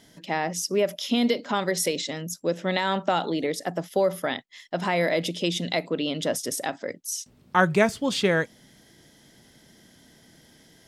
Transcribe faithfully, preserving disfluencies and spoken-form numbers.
podcast, we have candid conversations with renowned thought leaders at the forefront of higher education equity and justice efforts. Our guests will share